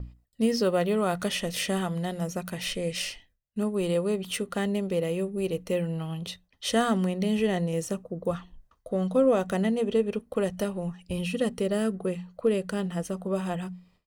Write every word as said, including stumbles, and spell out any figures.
N'izooba ry'orwakashatu shaaha munaana z'akasheeshe. N'obwire bw'ebicu kandi embeera y'obwire teri nungi. Shaaha mwenda enjura neeza kugwa konka orwakana n'ebiro ebirikukurataho enjura teragwe kureka nihaza kuba hara